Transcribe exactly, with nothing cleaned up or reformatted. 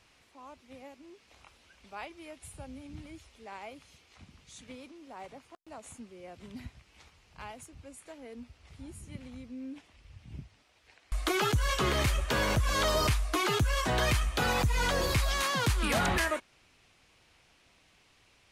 Fahrt werden, weil wir jetzt dann nämlich gleich Schweden leider verlassen werden. Also bis dahin, Peace ihr Lieben!